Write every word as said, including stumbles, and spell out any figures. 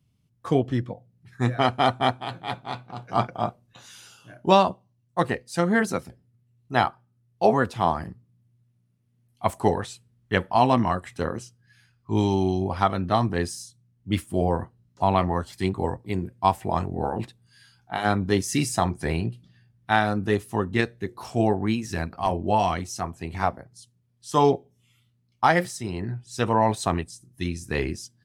cool people. Yeah. Yeah. Well, okay, so here's the thing. Now, over time, of course, we have online marketers who haven't done this before online marketing or in offline world, and they see something and they forget the core reason of why something happens. So I have seen several summits these days